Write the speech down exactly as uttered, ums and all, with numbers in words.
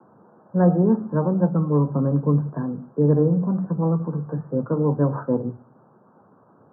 La guia es troba en desenvolupament constant i agraïm qualsevol aportació que vulgueu fer-hi.